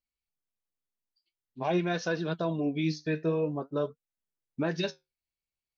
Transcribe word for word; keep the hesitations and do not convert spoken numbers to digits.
भाई मैं सच बताऊं, मूवीज पे तो मतलब मैं जस्ट